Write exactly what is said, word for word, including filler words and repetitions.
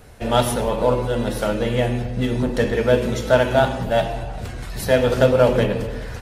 مصر والأردن والسعودية دي بيكون تدريبات مشتركة، ده تسابق خبرة وكده.